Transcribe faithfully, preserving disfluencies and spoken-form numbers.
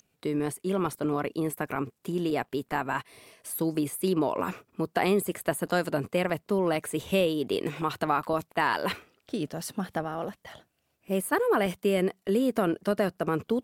liittyy myös Ilmastonuori Instagram-tiliä pitävä Suvi Simola. Mutta ensiksi tässä toivotan tervetulleeksi Heidin. Mahtavaa, kun oot täällä. Kiitos, mahtavaa olla täällä. Hei, Sanomalehtien liiton toteuttaman